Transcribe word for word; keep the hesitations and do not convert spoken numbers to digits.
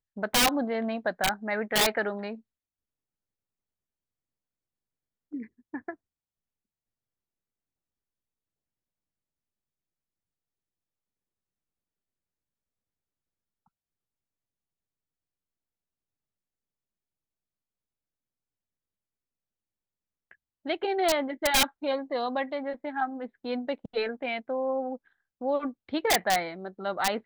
बताओ, मुझे नहीं पता, मैं भी ट्राई करूंगी। लेकिन अ, जैसे आप खेलते हो, बट जैसे हम स्क्रीन पे खेलते हैं तो वो ठीक रहता है, मतलब आइस